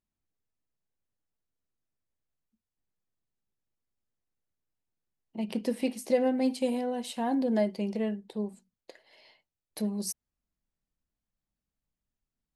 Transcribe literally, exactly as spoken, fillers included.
É que tu fica extremamente relaxado, né? Tu entra, tu, tu